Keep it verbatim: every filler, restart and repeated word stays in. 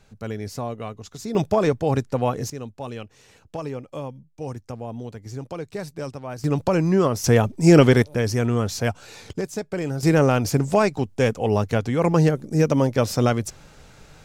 Pelinin saagaan, koska siinä on paljon pohdittavaa ja siinä on paljon, paljon ö, pohdittavaa muutenkin. Siinä on paljon käsiteltävää ja siinä on paljon nyansseja, hienoviritteisiä nyansseja. Led Zeppelinhän sinällään sen vaikutteet ollaan käyty Jorma Hietamäen kanssa lävitse.